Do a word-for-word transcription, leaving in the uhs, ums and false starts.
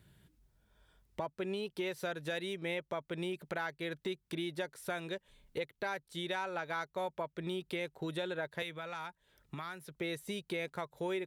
पपनीके सर्जरीमे पपनीक प्राकृतिक क्रीजक सङ्ग एकटा चीरा लगा कऽ पपनीकेँ खूजल रखैबला मांसपेशीकेँ खखोरि